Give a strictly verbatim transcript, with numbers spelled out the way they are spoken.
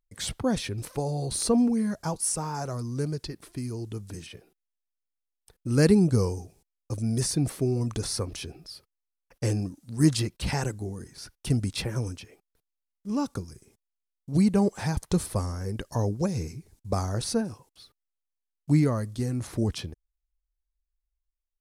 expression falls somewhere outside our limited field of vision. Letting go of misinformed assumptions and rigid categories can be challenging. Luckily, we don't have to find our way by ourselves. We are again fortunate